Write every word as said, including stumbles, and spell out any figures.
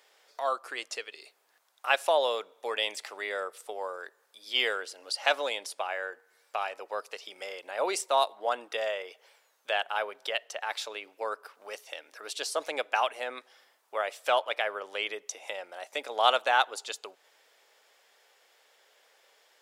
our creativity. I followed Bourdain's career for years and was heavily inspired by the work that he made. And I always thought one day that I would get to actually work with him. There was just something about him where I felt like I related to him. And I think a lot of that was just the